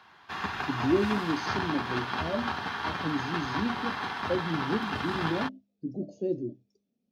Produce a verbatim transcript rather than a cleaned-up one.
Dwayen yessemmed lḥal aqemzi zik ad iwet dinna deg ukfadu.